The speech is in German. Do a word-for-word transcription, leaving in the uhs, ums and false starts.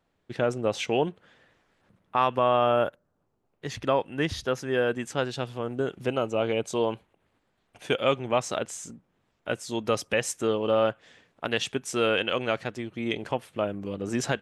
heißen das schon. Aber ich glaube nicht, dass wir die zweite Staffel von Vin- Vinland Saga jetzt so für irgendwas als, als so das Beste oder an der Spitze in irgendeiner Kategorie im Kopf bleiben würde. Sie ist halt